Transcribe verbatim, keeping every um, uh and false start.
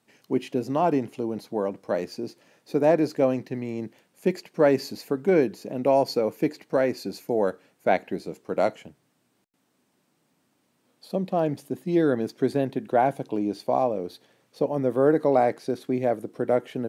which does not influence world prices. So that is going to mean fixed prices for goods and also fixed prices for factors of production. Sometimes the theorem is presented graphically as follows. So on the vertical axis we have the production